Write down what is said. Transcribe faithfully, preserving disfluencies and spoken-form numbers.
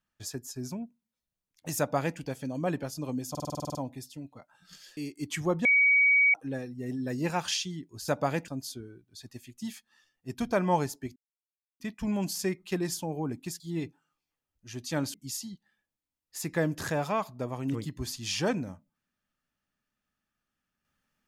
cette saison. Et ça paraît tout à fait normal, et personne ne remet ça en question, quoi. Et, et tu vois bien, la, la hiérarchie, ça paraît de, ce, de cet effectif, est totalement respectée. Tout le monde sait quel est son rôle et qu'est-ce qui est. Je tiens ici. C'est quand même très rare d'avoir une oui. équipe aussi jeune